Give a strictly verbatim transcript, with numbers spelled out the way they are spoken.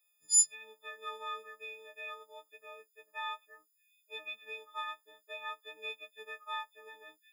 There can no longer be available to those to the bathroom. In between classes, they have been moved to the classroom.